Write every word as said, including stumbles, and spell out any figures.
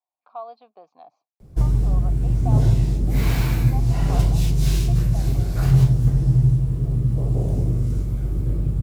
College of Business. Over eight thousand